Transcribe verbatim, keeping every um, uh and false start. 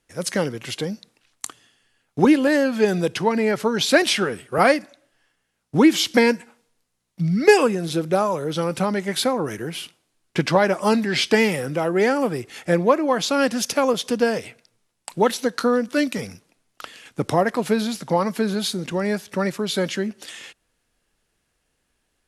That's kind of interesting. We live in the twenty-first century, right? We've spent millions of dollars on atomic accelerators to try to understand our reality. And what do our scientists tell us today? What's the current thinking? The particle physicists, the quantum physicists in the twentieth, twenty-first century